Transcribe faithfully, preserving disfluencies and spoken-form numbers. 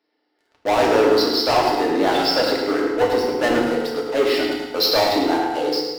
Why those started in the anaesthetic room? What is the benefit to the patient of starting that case?